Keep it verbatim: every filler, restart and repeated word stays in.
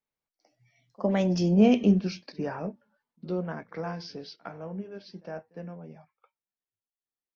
Com a enginyer industrial donà classes a la Universitat de Nova York.